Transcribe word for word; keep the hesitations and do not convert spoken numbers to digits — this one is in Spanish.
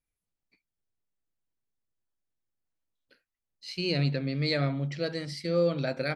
Sí, a mí también me llama mucho la atención la trama.